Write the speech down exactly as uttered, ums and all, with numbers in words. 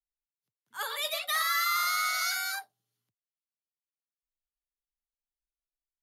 おめでとう！